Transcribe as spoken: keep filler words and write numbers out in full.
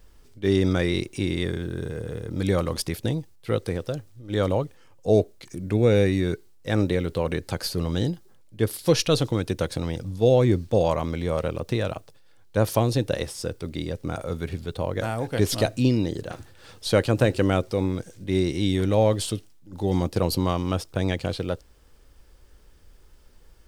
Det är med i, i miljölagstiftning, tror jag att det heter, miljölag. Och då är ju en del av det taxonomin. Det första som kom ut i taxonomin var ju bara miljörelaterat. Där fanns inte S ett och G ett med överhuvudtaget. Nej, okay. Det ska Nej. in i den. Så jag kan tänka mig att om det är E U-lag så går man till de som har mest pengar kanske lätt.